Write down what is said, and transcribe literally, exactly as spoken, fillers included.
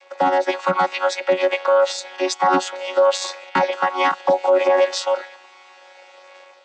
Portadas de informativos y periódicos de Estados Unidos, Alemania o Corea del Sur.